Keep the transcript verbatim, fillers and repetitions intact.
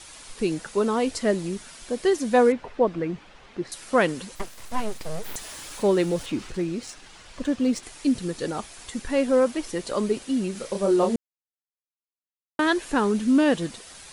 think when I tell you that this very Quadling, this friend, call him what you please, but at least intimate enough to pay her a visit on the eve of a long man found murdered